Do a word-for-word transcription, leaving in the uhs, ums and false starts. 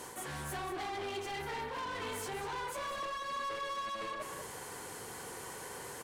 So many different parties to attend.